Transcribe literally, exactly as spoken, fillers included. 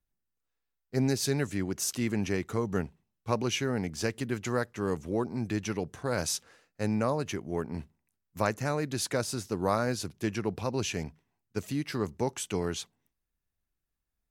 In this interview with Stephen J. Coburn, publisher and executive director of Wharton Digital Press and Knowledge at Wharton, Vitale discusses the rise of digital publishing, the future of bookstores,